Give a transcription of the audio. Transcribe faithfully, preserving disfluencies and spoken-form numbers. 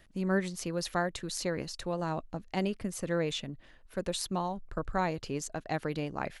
The emergency was far too serious to allow of any consideration for the small proprieties of everyday life.